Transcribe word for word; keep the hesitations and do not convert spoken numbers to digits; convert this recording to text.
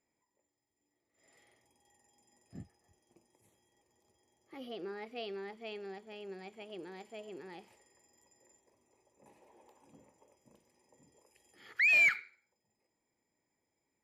I hate my life, I hate my life, I hate my life, I hate my life, I hate my life, I hate my life.